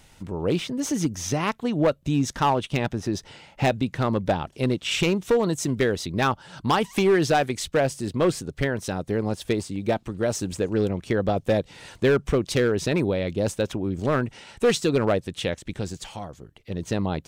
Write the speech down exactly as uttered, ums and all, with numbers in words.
Liberation. This is exactly what these college campuses have become about, and it's shameful and it's embarrassing. Now, my fear, as I've expressed, is most of the parents out there, and let's face it, you got progressives that really don't care about that. They're pro-terrorists anyway, I guess. That's what we've learned. They're still going to write the checks because it's Harvard and it's M I